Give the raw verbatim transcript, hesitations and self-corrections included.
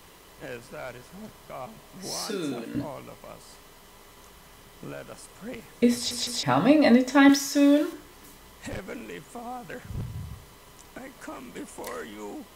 as that is what God wants of all of us. Let us pray. Is she coming anytime soon? Heavenly Father, I come before you